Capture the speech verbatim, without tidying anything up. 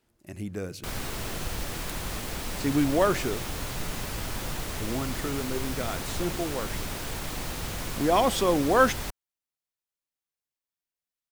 and he does it. See, we worship the one true and living God. Simple worship. We also worship